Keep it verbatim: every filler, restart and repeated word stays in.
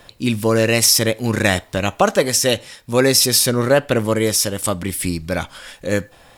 il voler essere un rapper, a parte che se volessi essere un rapper vorrei essere Fabri Fibra, eh,